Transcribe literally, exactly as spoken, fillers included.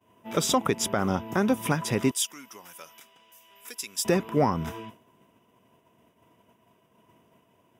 a socket spanner and a flat-headed screwdriver. Fitting step one.